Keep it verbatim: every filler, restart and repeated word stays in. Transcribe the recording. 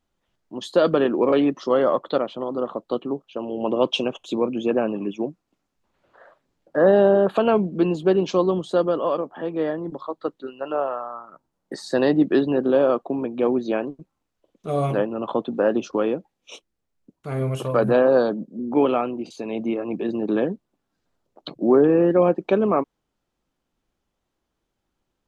المستقبل القريب شوية أكتر عشان أقدر أخطط له، عشان ما أضغطش نفسي برضو زيادة عن اللزوم. آه، فأنا بالنسبة لي إن شاء الله مستقبل أقرب حاجة، يعني بخطط إن أنا السنة دي بإذن الله أكون متجوز يعني، اه. لأن أنا خاطب بقالي شوية. ايوه ما شاء فده الله. جول عندي السنة دي يعني بإذن الله. ولو هتتكلم عن